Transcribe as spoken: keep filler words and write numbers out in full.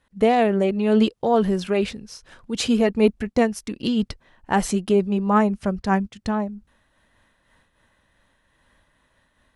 There lay nearly all his rations, which he had made pretence to eat, as he gave me mine from time to time.